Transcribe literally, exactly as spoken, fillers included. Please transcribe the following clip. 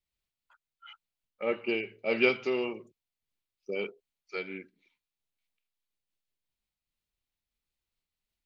OK, à bientôt. Sa salut.